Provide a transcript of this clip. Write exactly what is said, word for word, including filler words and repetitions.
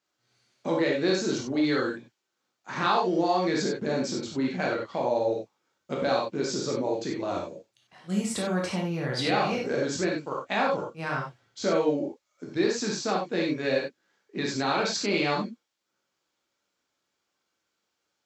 Okay, this is weird. How long has it been since we've had a call about this as a multi-level? At least over ten years, yeah, right? Yeah, it's been forever. Yeah. So this is something that is not a scam.